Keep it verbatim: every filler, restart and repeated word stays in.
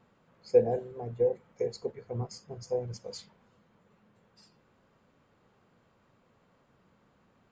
Será el mayor telescopio jamás lanzado al espacio.